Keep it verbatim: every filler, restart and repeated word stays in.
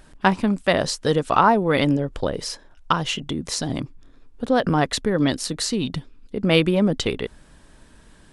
I confess that if I were in their place, I should do the same. But let my experiment succeed. It may be imitated.